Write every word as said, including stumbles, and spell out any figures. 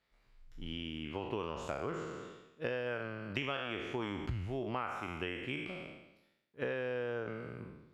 e voltou a não estar hoje. Uh, Di Maria foi o pivô máximo da equipa. Uh,